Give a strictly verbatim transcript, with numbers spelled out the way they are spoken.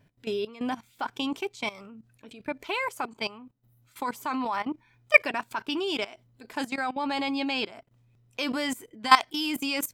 being in the fucking kitchen. If you prepare something for someone, they're gonna fucking eat it because you're a woman and you made it. It was the easiest